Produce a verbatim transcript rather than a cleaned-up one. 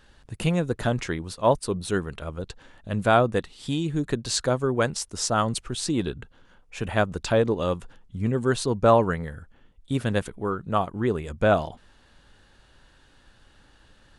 The king of the country was also observant of it, and vowed that he who could discover whence the sounds proceeded should have the title of universal bell-ringer, even if it were not really a bell.